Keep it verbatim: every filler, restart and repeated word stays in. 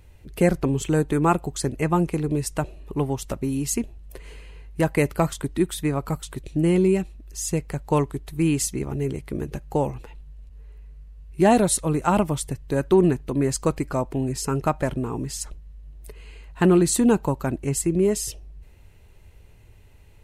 Kertomus löytyy Markuksen evankeliumista luvusta viisi, jakeet kaksikymmentäyksi kaksikymmentäneljä sekä kolmekymmentäviisi neljäkymmentäkolme. Jairos oli arvostettu ja tunnettu mies kotikaupungissaan Kapernaumissa. Hän oli synagogan esimies